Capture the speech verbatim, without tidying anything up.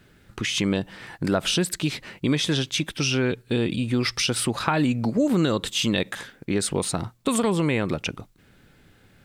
puścimy dla wszystkich i myślę, że ci, którzy już przesłuchali główny odcinek Jesłosa, to zrozumieją dlaczego.